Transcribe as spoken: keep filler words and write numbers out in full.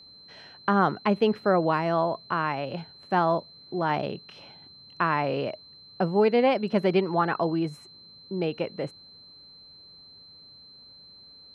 Um, I think for a while I felt like I avoided it because I didn't want to always make it this